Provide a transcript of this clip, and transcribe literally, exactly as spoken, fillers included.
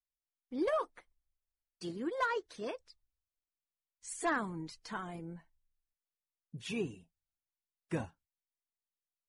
Look! Do you like it? Sound time. G, G.